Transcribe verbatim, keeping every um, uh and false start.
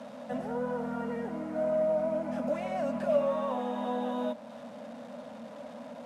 And on and on we'll go.